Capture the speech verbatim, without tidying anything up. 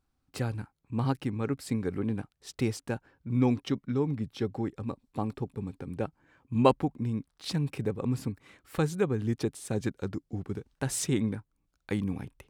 ꯆꯥꯅ ꯃꯍꯥꯛꯀꯤ ꯃꯔꯨꯞꯁꯤꯡꯒ ꯂꯣꯏꯅꯅ ꯁ꯭ꯇꯦꯖꯇ ꯅꯣꯡꯆꯨꯞꯂꯣꯝꯒꯤ ꯖꯒꯣꯏ ꯑꯃ ꯄꯥꯡꯊꯣꯛꯄ ꯃꯇꯝꯗ ꯃꯄꯨꯛꯅꯤꯡ ꯆꯪꯈꯤꯗꯕ ꯑꯃꯁꯨꯡ ꯐꯖꯗꯕ ꯂꯤꯆꯠ-ꯁꯥꯖꯠ ꯑꯗꯨ ꯎꯕꯗ ꯇꯁꯦꯡꯅ ꯑꯩ ꯅꯨꯡꯉꯥꯏꯇꯦ ꯫